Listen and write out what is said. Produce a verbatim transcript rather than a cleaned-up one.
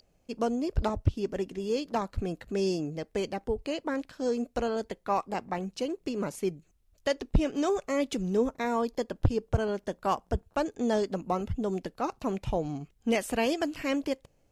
ពីបុណ្យនេះផ្ដល់ភាពរីករាយដល់ក្មេងៗនៅពេលដែលពួកគេបានឃើញព្រិលទឹកកកដែលបាញ់ចេញពីម៉ាស៊ីនទិដ្ឋភាពនោះអាចជំនួសឲ្យទិដ្ឋភាពព្រិលទឹកកកពិតៗនៅតំបន់ភ្នំទឹកកកធំៗអ្នកស្រីបន្ថែមទៀត